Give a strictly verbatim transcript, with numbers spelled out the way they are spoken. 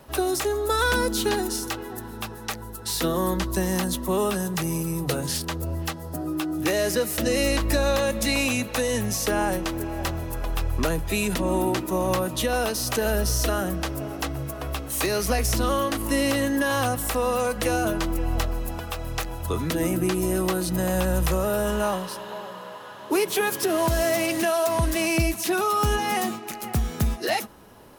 Goes in my chest. Something's pulling me west. There's a flicker deep inside. Might be hope or just a sign. Feels like something I forgot, but maybe it was never lost. We drift away, no need to let, let